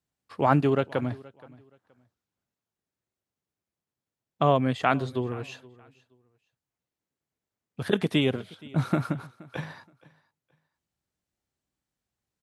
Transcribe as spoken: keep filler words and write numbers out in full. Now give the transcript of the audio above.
وعندي وراك كمان. اه ماشي، عندي صدور يا باشا. الخير كتير.